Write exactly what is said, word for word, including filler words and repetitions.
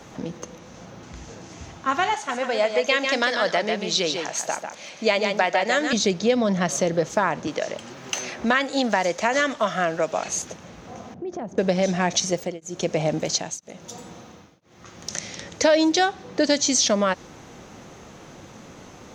اول از همه باید بگم که من آدم ویژه‌ای هستم. یعنی بدنم ویژگی منحصر به فردی داره. من این ور تنم آهنرباست. میچسبه به هم هر چیز فلزی که به هم بچسبه. تا اینجا دو تا چیز شما